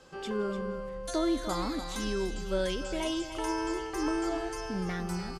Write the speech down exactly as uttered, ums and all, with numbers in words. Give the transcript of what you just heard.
Trường tôi khó chịu với Pleiku mưa nắng.